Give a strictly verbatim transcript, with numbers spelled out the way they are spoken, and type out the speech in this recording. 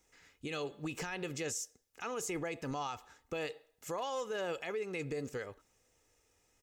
you know, we kind of just, I don't want to say write them off, but for all the everything they've been through,